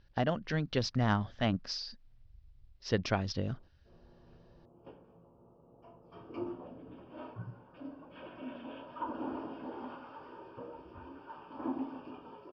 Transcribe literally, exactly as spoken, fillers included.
"I don't drink just now, thanks," said Trysdale.